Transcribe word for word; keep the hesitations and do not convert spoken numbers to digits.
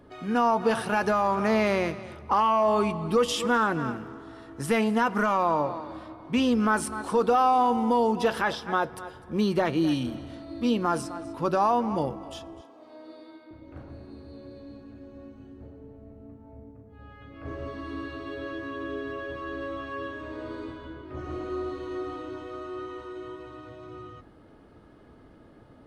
نابخردانه آی دشمن، زینب را بیم از کدام موج خشمت میدهی؟ بیم از کدام موج؟